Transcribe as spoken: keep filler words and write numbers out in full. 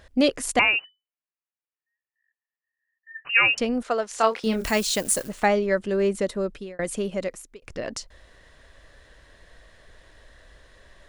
Next stage. Full of sulky impatience at the failure of Louisa to appear as he had expected.